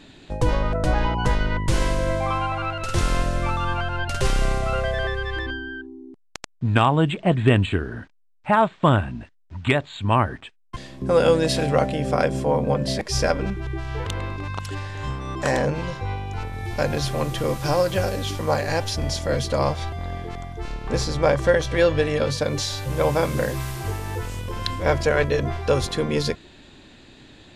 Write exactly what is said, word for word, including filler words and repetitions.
Knowledge Adventure. Have fun. Get smart. Hello, this is Rocky five four one six seven. And I just want to apologize for my absence first off. This is my first real video since November, after I did those two music